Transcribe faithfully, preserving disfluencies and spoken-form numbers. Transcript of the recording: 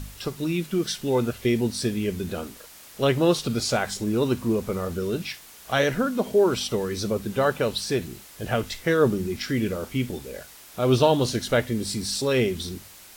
took leave to explore the fabled city of the Dunder. Like most of the Saxhleel that grew up in our village, I had heard the horror stories about the Dark Elf city and how terribly they treated our people there. I was almost expecting to see slaves and